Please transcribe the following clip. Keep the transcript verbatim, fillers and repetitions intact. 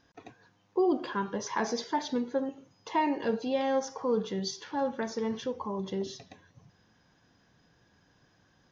Old Campus houses freshmen from ten of Yale's colleges, twelve residential colleges.